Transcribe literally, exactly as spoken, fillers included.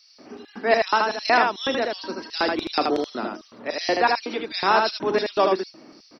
Ferrada é a mãe dessa sociedade diabona. É daqui de Ferrada podemos